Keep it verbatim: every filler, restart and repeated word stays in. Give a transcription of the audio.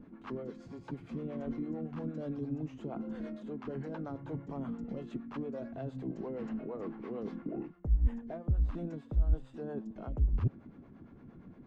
But since you feeling I be huna ni musha, so kahena topa when she put her ass to work, work, work, work. Ever seen the sunset? I do.